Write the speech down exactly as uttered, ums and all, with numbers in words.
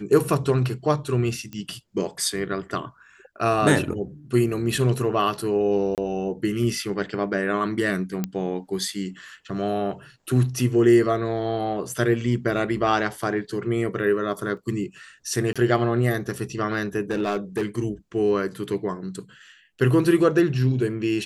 E ho fatto anche quattro mesi di kickbox in realtà. Uh, Bello. diciamo, poi non mi sono trovato benissimo perché vabbè era l'ambiente un po' così, diciamo, tutti volevano stare lì per arrivare a fare il torneo, per arrivare a fare, quindi se ne fregavano niente effettivamente della- del gruppo e tutto quanto. Per quanto riguarda il judo invece